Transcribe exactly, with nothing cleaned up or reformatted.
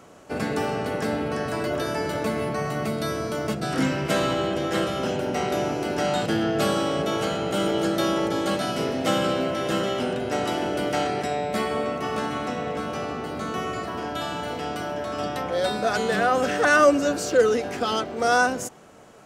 And by now the hounds have surely caught my